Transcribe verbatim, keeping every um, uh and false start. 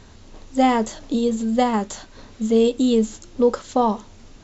That is that. This is look for.